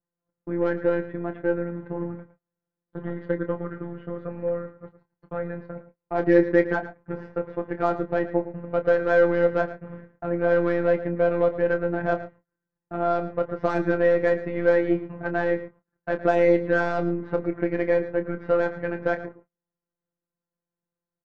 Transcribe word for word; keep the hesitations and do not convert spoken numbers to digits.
We weren't going too much further in the tournament. And you say we don't want to do show some more violence. I do expect that, because that's what the gods are played for, but they're, they're aware of that. I think they're aware they can battle a lot better than they have. Um, but the signs are there against the U A E, and they they played um, some good cricket against a good South African attack.